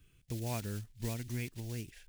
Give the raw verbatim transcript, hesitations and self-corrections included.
The water brought a great relief.